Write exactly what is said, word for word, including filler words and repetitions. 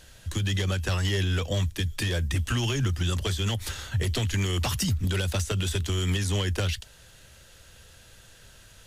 Que des dégâts matériels ont été à déplorer, le plus impressionnant étant une partie de la façade de cette maison à étage